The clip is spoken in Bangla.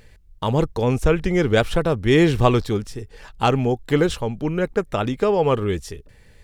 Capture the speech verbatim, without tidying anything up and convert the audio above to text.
আমার কনসাল্টিংয়ের ব্যবসাটা বেশ ভালো চলছে আর মক্কেলের সম্পূর্ণ একটা তালিকাও আমার রয়েছে।